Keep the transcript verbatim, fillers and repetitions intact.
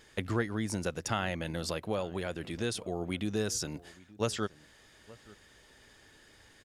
had great reasons at the time, and it was like, well, we either do this or we do this, and let's. Re-